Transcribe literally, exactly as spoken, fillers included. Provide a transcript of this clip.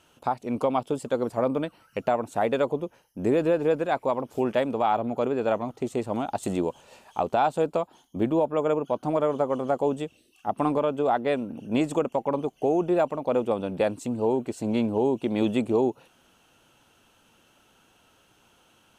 fast income आसुँ से छाड़ू नहीं एटा आप साइड रखु धीरे धीरे धीरे धीरे आपको फुल टाइम दबा आरंभ करेंगे जो आप ठीक से समय आसीज आ सहित वीडियो अपलोड करेंगे प्रथम कथा कहूँ आपणकर जो आगे निज गोटे पकड़ू कौटी आप चाहते डांसिंग हो कि सिंगिंग हो कि म्यूजिक हो